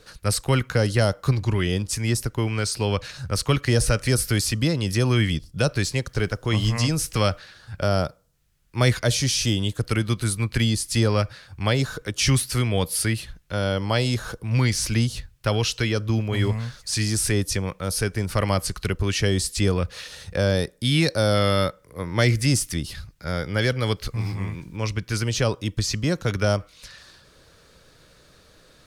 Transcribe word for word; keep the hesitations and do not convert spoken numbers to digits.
насколько я конгруентен, есть такое умное слово, насколько я соответствую себе, а не делаю вид, да, то есть некоторое такое uh-huh. единство э, моих ощущений, которые идут изнутри, из тела, моих чувств, эмоций, э, моих мыслей, того, что я думаю uh-huh. в связи с этим, с этой информацией, которую я получаю из тела, э, и э, моих действий. Э, наверное, вот, uh-huh. может быть, ты замечал и по себе, когда